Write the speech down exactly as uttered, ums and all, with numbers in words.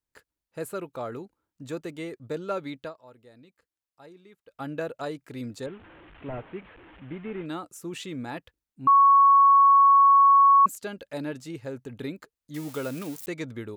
ಹೆಸರುಕಾಳು ಜೊತೆಗೆ ಬೆಲ್ಲ wheat organic, eyelift under eye cream gel, classic ಬಿದಿರಿನ ಸೂಶೀ ಮ್ಯಾಟ್ ಮತ್ತು ಇನ್ಸ್ಟಂಟ್ ಎನರ್ಜಿ ಹೆಲ್ತ್ ಡ್ರಿಂಕ್ ಇವುಗಳನ್ನೂ ತೆಗೆದ್ಬಿಡು.